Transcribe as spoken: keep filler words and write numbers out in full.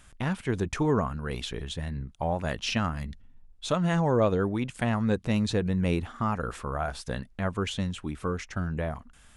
After the Turon races and all that shine, somehow or other we'd found that things had been made hotter for us than ever since we first turned out.